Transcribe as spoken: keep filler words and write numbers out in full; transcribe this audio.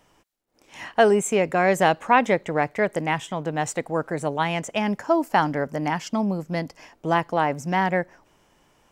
Alicia Garza, project director at the National Domestic Workers Alliance and co-founder of the national movement Black Lives Matter,